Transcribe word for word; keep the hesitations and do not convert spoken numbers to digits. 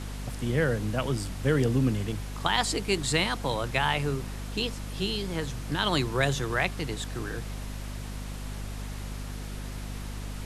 off the air, and that was very illuminating. Classic example, a guy who, he, he has not only resurrected his career,